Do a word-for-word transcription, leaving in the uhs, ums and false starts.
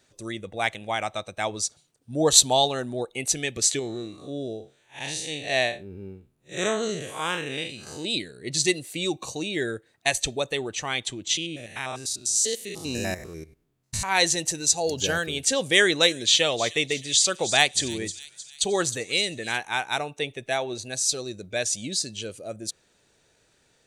Three, the black and white, I thought that that was more smaller and more intimate, but still ooh, clear. It just didn't feel clear as to what they were trying to achieve. How this specifically exactly. ties into this whole exactly. journey until very late in the show. Like they, they just circle back to it towards the end, and I, I I don't think that that was necessarily the best usage of of this.